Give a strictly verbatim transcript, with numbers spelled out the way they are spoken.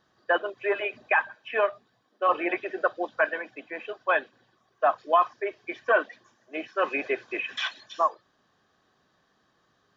doesn't really capture the realities in the post-pandemic situation, well, the workplace itself needs a redefinition. Now,